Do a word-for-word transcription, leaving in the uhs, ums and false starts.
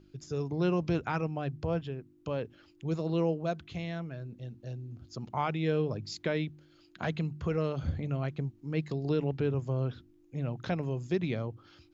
It's a little bit out of my budget, but with a little webcam and, and, and some audio like Skype, I can put a, you know, I can make a little bit of a, you know, kind of a video